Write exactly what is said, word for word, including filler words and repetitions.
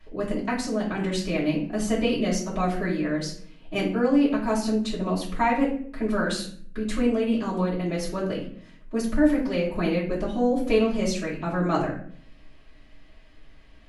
With an excellent understanding, a sedateness above her years, and early accustomed to the most private converse between Lady Elmwood and Miss Woodley, was perfectly acquainted with the whole fatal history of her mother.